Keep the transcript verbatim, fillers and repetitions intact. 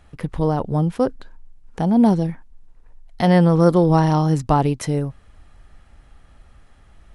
He could pull out one foot, then another, and in a little while his body too.